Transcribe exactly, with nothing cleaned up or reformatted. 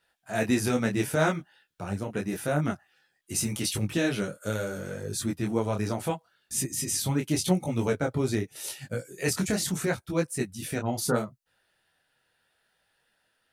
à des hommes, à des femmes, par exemple à des femmes, et c'est une question piège, euh, souhaitez-vous avoir des enfants ? c'est, c'est, Ce sont des questions qu'on ne devrait pas poser. Euh, est-ce que tu as souffert, toi, de cette différence ?